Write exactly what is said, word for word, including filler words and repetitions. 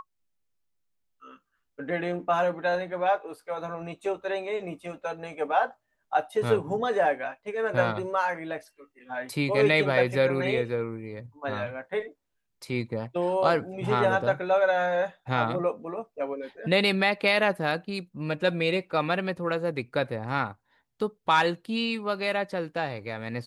तो डेढ़ दिन पहाड़ बिठाने के बाद उसके बाद हम लोग नीचे उतरेंगे। नीचे उतरने के बाद अच्छे से घूमा जाएगा, ठीक है ना, दिमाग रिलैक्स करके भाई। ठीक है, नहीं भाई जरूरी है, जरूरी है, घूमा जाएगा, ठीक ठीक है। तो और मुझे हाँ, जहाँ तक लग रहा है, हाँ बोलो बोलो क्या बोले थे? नहीं नहीं, मैं कह रहा था कि मतलब मेरे कमर में थोड़ा सा दिक्कत है। हाँ, तो पालकी वगैरह चलता है क्या? मैंने